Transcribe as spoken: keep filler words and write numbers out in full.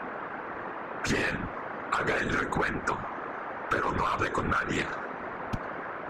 Bien, haga el recuento, pero no hable con nadie.